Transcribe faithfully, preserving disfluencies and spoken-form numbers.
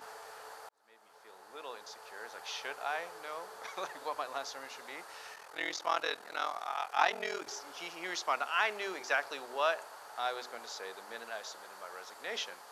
It made me feel a little insecure. It's like, should I know like what my last sermon should be? And he responded, you know, I knew, he, he responded, I knew exactly what I was going to say the minute I submitted my resignation.